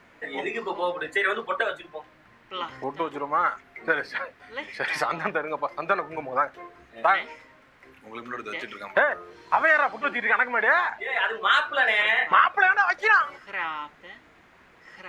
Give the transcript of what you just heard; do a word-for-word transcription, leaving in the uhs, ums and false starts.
எதுக்கு இப்ப போக சரி வந்து பொட்டை வச்சிருப்போம் பொட்டு வச்சிருமா சரி சரி சந்தனம் தருங்கப்பா சந்தன குங்குமம் தான் தாங்க உங்களுக்கு முன்னாடி வச்சிட்டு இருக்கான் ஏய் அவன் யாரா பொட்டு வச்சிட்டு கணக்கு மாடியா ஏய் அது மாப்பிளனே மாப்பிள ஏன்டா வைக்கிறான்